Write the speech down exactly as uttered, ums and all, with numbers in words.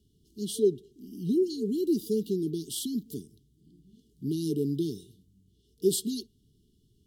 I said, you're already thinking about something night and day. It's not